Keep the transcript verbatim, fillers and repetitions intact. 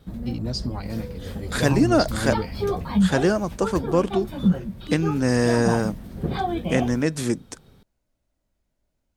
في ناس معينة كده بيكرهوا خلينا ناس خ... معينة بيحبوهم. خلينا نتفق برضو ان ان نيدفيد